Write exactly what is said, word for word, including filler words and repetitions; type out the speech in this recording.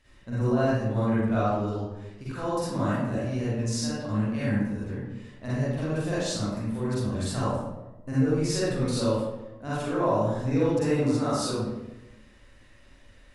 And the lad had wandered about a little. He called to mind that he had been sent on an errand thither, and had come to fetch something for his mother's health. And though he said to himself, after all, the old dame was not so